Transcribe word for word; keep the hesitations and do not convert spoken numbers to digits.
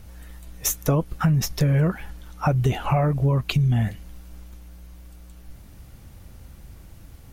Stop and stare at the hard-working man.